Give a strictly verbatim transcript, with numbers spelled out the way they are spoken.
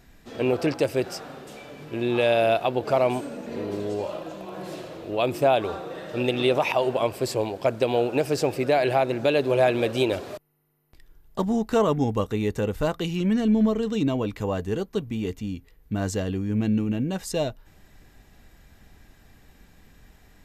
أنه تلتفت لأبو كرم وأمثاله من اللي ضحوا بأنفسهم وقدموا نفسهم فداء لهذا البلد ولهذه المدينة. أبو كرم وبقية رفاقه من الممرضين والكوادر الطبية ما زالوا يمنون النفس